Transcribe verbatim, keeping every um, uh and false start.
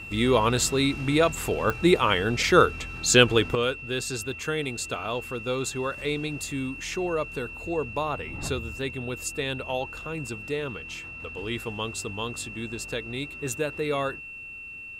you honestly be up for the iron shirt. Simply put, this is the training style for those who are aiming to shore up their core body so that they can withstand all kinds of damage. The belief amongst the monks who do this technique is that they are